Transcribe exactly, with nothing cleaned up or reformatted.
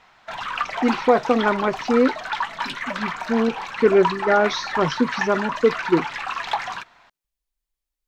Il faut attendre la moitié du pour que le village soit suffisamment peuplé.